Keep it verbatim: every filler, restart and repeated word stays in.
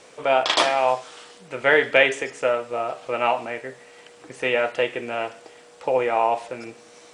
About how the very basics of, uh, of an alternator. You can see I've taken the pulley off and